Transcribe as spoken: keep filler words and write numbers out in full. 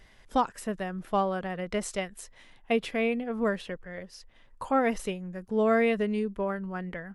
Flocks of them followed at a distance, a train of worshippers, chorusing the glory of the newborn wonder.